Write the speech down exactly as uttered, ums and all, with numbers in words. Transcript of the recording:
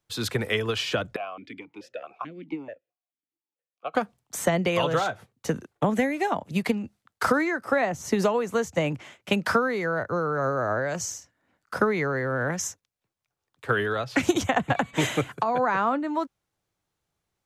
Can Ailish shut down to get this done? I would do it. Okay. Send Ailish I'll drive. to the, oh, there you go. You can courier Chris, who's always listening, can courier us. Courier us. Courier us? Yeah. Around, and we'll